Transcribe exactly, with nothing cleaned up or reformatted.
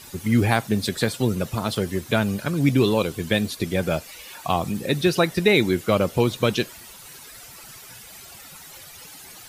if you have been successful in the past, or if you've done, I mean, we do a lot of events together. Um, and just like today, we've got a post-budget